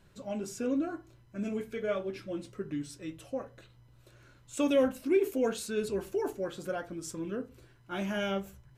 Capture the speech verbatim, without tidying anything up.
on the cylinder, and then we figure out which ones produce a torque. So there are three forces, or four forces that act on the cylinder. I have